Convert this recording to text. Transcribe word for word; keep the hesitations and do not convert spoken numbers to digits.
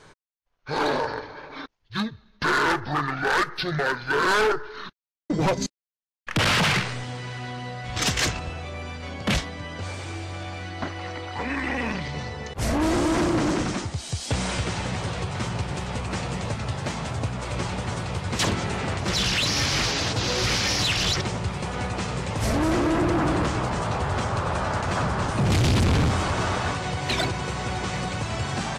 You dare bring light to my lair? What?